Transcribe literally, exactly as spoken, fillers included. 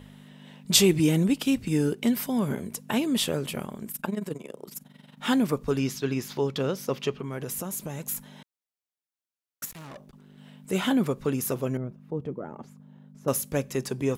J B N, we keep you informed. I am Michelle Jones, and in the news, Hanover police released photos of triple murder suspects. The Hanover police have unearthed photographs suspected to be of